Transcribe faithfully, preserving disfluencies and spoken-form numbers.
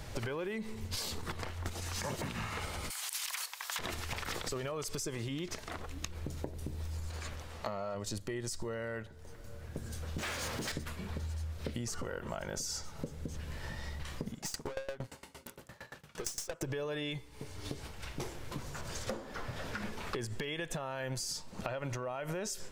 Stability. So we know the specific heat, uh, which is beta squared E squared minus E squared. The susceptibility is beta times, I haven't derived this,